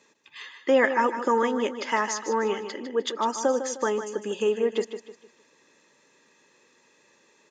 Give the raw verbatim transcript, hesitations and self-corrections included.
They are outgoing yet task-oriented, which also explains the behavior